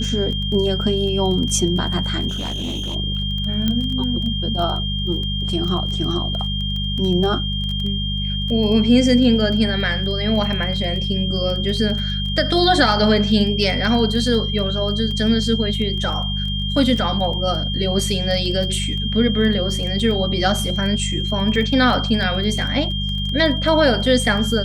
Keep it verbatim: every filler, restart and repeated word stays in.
就是你也可以用琴把它弹出来的那种。嗯，我觉得嗯挺好挺好的。你呢？嗯，我我平时听歌听的蛮多的，因为我还蛮喜欢听歌的，就是但多多少少都会听一点。然后我就是有时候就是真的是会去找会去找某个流行的一个曲，不是不是流行的，就是我比较喜欢的曲风，就是听到好听的，我就想，哎，那它会有就是相似的